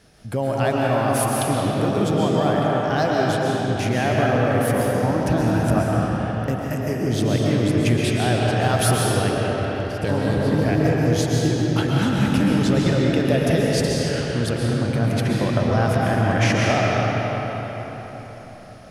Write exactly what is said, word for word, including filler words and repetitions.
going, I went off, you know, there was one ride. I was jabbering away for a long time, and I thought, and, and it was like, it was the juice. I was absolutely like, there was, yeah, it was, it, I, I can't, it was like, you know, you get that taste. It was like, oh my God, these people are laughing, I don't want to shut up.